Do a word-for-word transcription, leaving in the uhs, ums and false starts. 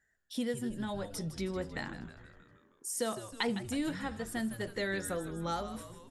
he doesn't know what to do with them. So I do have the sense that there is a love